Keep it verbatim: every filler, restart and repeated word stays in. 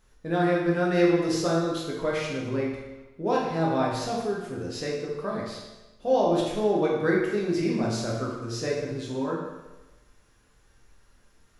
And I have been unable to silence the question of late, what have I suffered for the sake of Christ? Paul was told what great things he must suffer for the sake of his Lord.